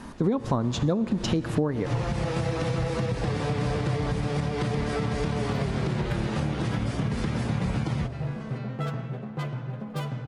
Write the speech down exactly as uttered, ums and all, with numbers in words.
The real plunge no one can take for you.